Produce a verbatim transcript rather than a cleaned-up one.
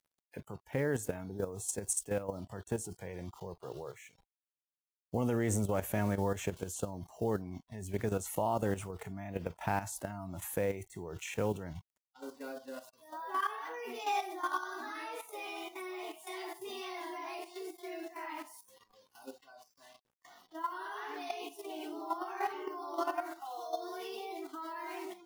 it prepares them to be able to sit still and participate in corporate worship. One of the reasons why family worship is so important is because as fathers, we're commanded to pass down the faith to our children. God forgives all my sins and accepts the innovations through Christ. God makes me more and more holy in heart